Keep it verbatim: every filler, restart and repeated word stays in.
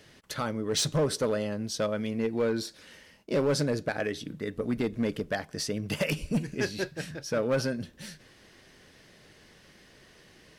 time we were supposed to land. So, I mean, it was, it wasn't as bad as you did, but we did make it back the same day. So it wasn't...